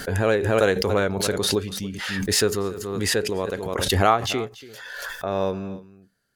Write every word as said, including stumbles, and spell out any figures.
hele, hele, tady tohle je moc jako složitý vysvětl, vysvětlovat jako prostě hráči. Um,